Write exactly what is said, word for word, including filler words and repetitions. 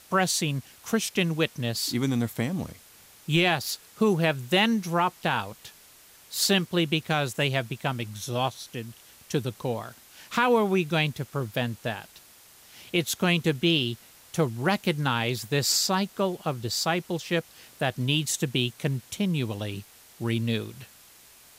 expressing Christian witness. Even in their family. Yes, who have then dropped out simply because they have become exhausted to the core. How are we going to prevent that? It's going to be to recognize this cycle of discipleship that needs to be continually renewed.